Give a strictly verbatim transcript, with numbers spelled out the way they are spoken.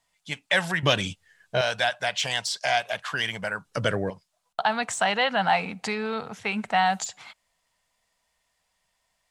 give everybody uh, that that chance at at creating a better a better world. I'm excited, and I do think that